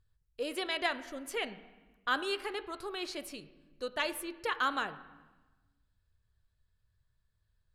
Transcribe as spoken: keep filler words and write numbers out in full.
এই যে ম্যাডাম, শুনছেন? আমি এখানে প্রথমে এসেছি, তো তাই সিটটা আমার।